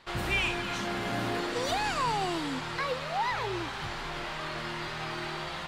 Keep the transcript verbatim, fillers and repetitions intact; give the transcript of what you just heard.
Peach! Yay! I won!